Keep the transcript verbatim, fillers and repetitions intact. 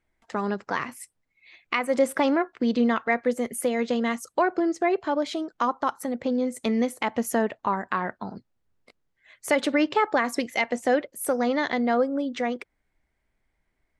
Throne of Glass. As a disclaimer, we do not represent Sarah J. Maas or Bloomsbury Publishing. All thoughts and opinions in this episode are our own. So to recap last week's episode, Celaena unknowingly drank